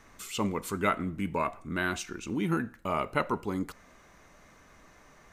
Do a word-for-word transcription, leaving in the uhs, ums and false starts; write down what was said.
somewhat forgotten bebop masters. And we heard uh, Pepper playing